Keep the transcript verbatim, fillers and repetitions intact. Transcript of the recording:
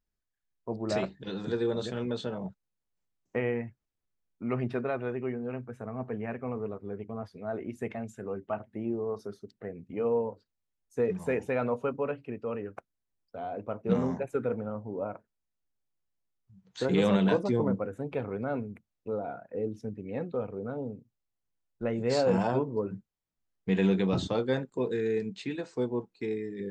popular. Sí, el Atlético Nacional me suena más. Eh, los hinchas del Atlético Junior empezaron a pelear con los del Atlético Nacional y se canceló el partido, se suspendió, se, se, se No, ganó fue por escritorio. O sea, el partido nunca no. se terminó de jugar. Entonces, Sí, esas es una son cosas que lástima. me parecen que arruinan la, el sentimiento, arruinan la idea del Exacto. fútbol. Mire, lo que pasó acá en, Co- eh, en Chile fue porque